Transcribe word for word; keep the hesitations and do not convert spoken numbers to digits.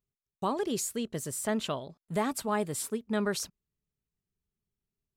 Quality sleep is essential. That's why the Sleep Number